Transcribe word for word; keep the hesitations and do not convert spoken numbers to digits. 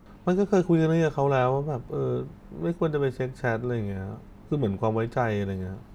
มันก็เคยคุยกันเรื่องกับเขาแล้วว่าแบบเออไม่ควรจะไปเช็คแชทอะไรอย่างเงี้ยคือเหมือนความไว้ใจอะไรเงี้ย